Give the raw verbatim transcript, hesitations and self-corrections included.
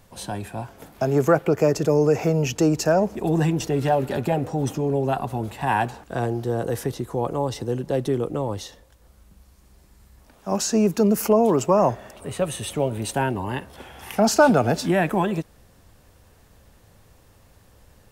safer. And you've replicated all the hinge detail? All the hinge detail. Again, Paul's drawn all that up on C A D, and uh, they fitted quite nicely. They, look, they do look nice. Oh, see, you've done the floor as well. It's ever so strong if you stand on it. Can I stand on it? Yeah, go on. You can.